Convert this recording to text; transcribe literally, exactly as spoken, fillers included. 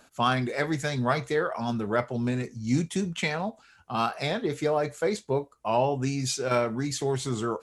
find everything right there on the Repple Minute YouTube channel. Uh, and if you like Facebook, all these uh, resources are